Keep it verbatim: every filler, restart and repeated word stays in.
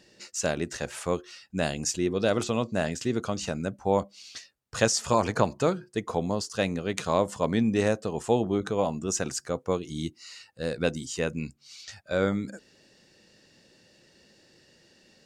særlig treffer næringslivet. Og det er vel sånn at næringslivet kan kjenne på press fra alle kanter. Det kommer strengere krav fra myndigheter og forbrukere og andre selskaper i eh, verdikjeden. Um,